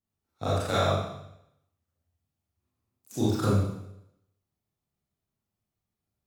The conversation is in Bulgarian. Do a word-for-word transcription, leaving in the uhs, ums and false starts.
а, така, откъм